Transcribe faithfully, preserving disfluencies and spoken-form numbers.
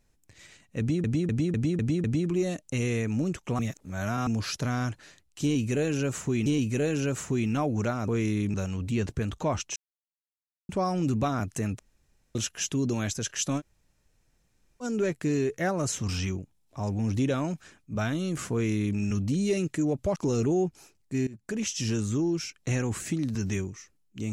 A Bíblia, a Bíblia, a Bíblia é muito clara para mostrar que a igreja foi, que a igreja foi inaugurada foi no dia de Pentecostes. Há um debate entre aqueles que estudam estas questões. Quando é que ela surgiu? Alguns dirão, bem, foi no dia em que o apóstolo declarou que Cristo Jesus era o Filho de Deus.